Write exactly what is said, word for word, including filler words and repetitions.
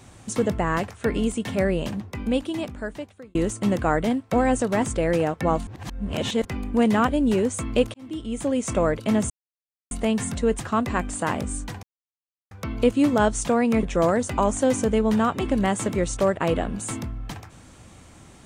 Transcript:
with a bag for easy carrying, making it perfect for use in the garden or as a rest area while fishing. When not in use, it can be easily stored in a thanks to its compact size. If you love storing your drawers also so they will not make a mess of your stored items.